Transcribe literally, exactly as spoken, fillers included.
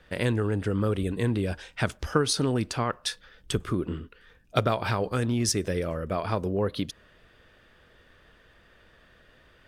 and Narendra Modi in India have personally talked to Putin about how uneasy they are, about how the war keeps